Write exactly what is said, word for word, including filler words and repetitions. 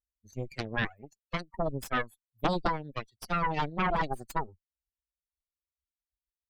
is U K wide, don't call themselves vegan, vegetarian, no eggs at all.